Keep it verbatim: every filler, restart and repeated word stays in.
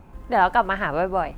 เดี๋ยวเรากลับมาหาบ่อย